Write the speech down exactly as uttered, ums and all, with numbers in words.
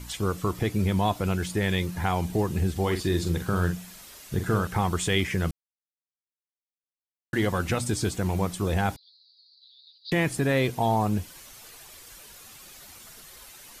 for, for picking him up and understanding how important his voice is in the current the current conversation of our justice system and what's really happening. Chance today on